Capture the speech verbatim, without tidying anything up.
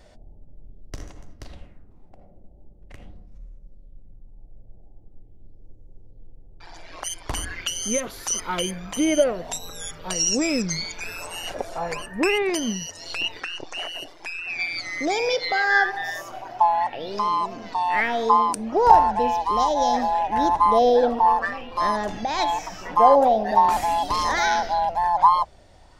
Yes, I did it! I win! I win! Mimi Pops! I, I good displaying with game. Uh, best going there. Ah.